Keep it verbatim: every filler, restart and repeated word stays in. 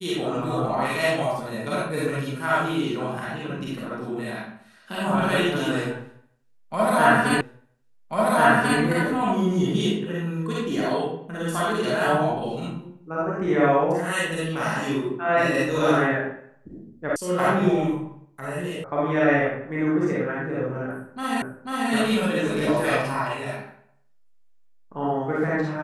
พี่ผมอยู่หอใกล้ๆหอส่วนใหญ่ก็เดินไปกินข้าวที่โรงอาหารที่มันติดกับประตูเนี่ยข้างนอกไม่ค่อยได้กินเลยอ๋อถ้าอาหารกินอ๋อถ้าอาหารกินข้างนอกมีนี่พี่เป็นก๋วยเตี๋ยวมันเป็นซอยก๋วยเตี๋ยวหน้าหอผมร้านก๋วยเตี๋ยวใช่มันจะมีหมาอยู่ใช่ในตัวอะไรอ่ะแบบโซนร้านมูอะไรพี่เขามีอะไรเมนูพิเศษไหมที่เหลือตรงนั้นอ่ะไม่ไม่ไม่พี่มันเป็นก๋วยเตี๋ยวแฟรนไชส์เนี่ยอ๋อเป็นแฟรนไชส์